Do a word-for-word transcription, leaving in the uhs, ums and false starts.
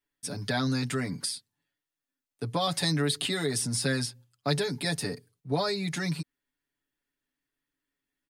and down their drinks. The bartender is curious and says, "I don't get it. Why are you drinking?"